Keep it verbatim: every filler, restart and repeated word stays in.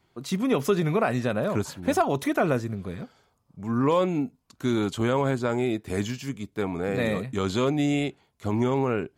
지분이 없어지는 건 아니잖아요. 그렇습니다. 회사가 어떻게 달라지는 거예요? 물론 그 조양호 회장이 대주주이기 때문에 네. 여, 여전히 경영을